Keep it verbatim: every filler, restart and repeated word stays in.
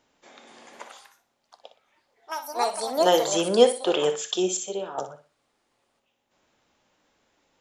найди мне турецкие сериалы